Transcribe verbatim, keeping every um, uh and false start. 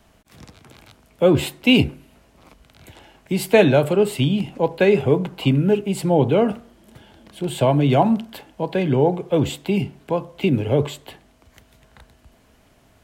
Austi. I stedet for å si at de høgg timmer i Smådøl, så sa vi jamt at de låg austi på timmerhøgst.